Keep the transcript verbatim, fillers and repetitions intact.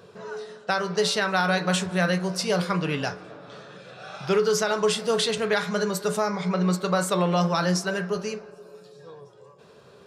তার উদ্দেশ্যে আমরা আরও একবার শুকরিয়া আদায় করছি, আলহামদুলিল্লাহ। দরুদ ও সালাম বর্ষিত হোক শেষ নবী আহমদ মুস্তফা মুহাম্মদ মুস্তফা সাল্লাল্লাহু আলাইহি ওয়াসাল্লামের প্রতি,